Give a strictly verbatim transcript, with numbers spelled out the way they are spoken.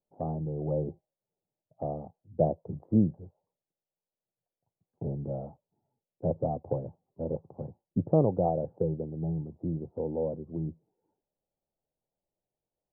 find their way uh, back to Jesus. And uh, that's our prayer. Let us pray. Eternal God, I say in the name of Jesus, O Lord, as we